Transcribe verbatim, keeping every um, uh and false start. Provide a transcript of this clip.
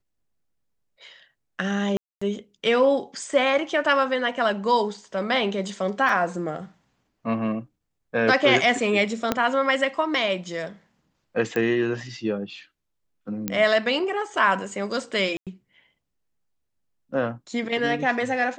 Ai, eu. Série que eu tava vendo aquela Ghost também, que é de fantasma. Uhum. É, Só que eu é, já é assim, é assisti. de fantasma, mas é comédia. Essa aí eu já assisti, eu acho. Se eu não me engano. Ela é bem engraçada, assim, eu gostei. É, Que vem na minha cabeça interessante. agora